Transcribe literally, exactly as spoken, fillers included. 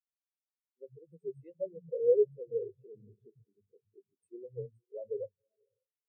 На протязі тижня проводиться вивчення конституційного складу.